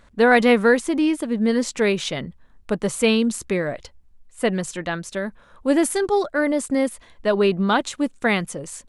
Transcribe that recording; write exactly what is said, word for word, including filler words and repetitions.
There are diversities of administration, but the same spirit," said Mister Dempster, with a simple earnestness that weighed much with Francis,